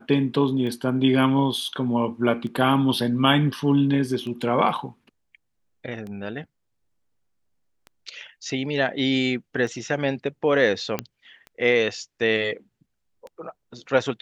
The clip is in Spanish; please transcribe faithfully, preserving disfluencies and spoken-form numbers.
atentos ni están, digamos, como platicábamos, en mindfulness de su trabajo. Eh, dale. Sí, mira, y precisamente por eso, este, resulta